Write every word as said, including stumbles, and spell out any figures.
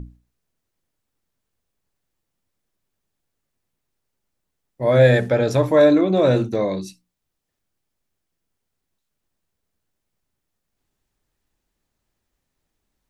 Oye, pero eso fue el uno o el dos.